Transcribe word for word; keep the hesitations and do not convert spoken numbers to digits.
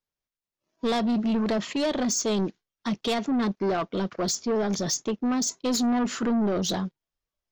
La bibliografia recent a què ha donat lloc la qüestió dels estigmes és molt frondosa.